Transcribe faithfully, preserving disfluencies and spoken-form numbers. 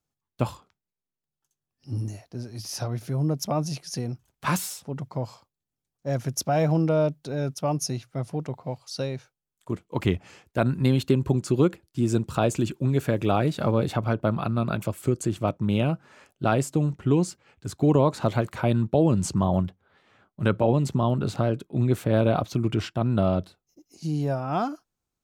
Doch. Nee, das, das habe ich für hundertzwanzig gesehen. Was? Fotokoch. Äh, für zweihundertzwanzig bei Fotokoch, safe. Gut, okay. Dann nehme ich den Punkt zurück. Die sind preislich ungefähr gleich, aber ich habe halt beim anderen einfach vierzig Watt mehr Leistung. Plus, das Godox hat halt keinen Bowens-Mount. Und der Bowens-Mount ist halt ungefähr der absolute Standard. Ja,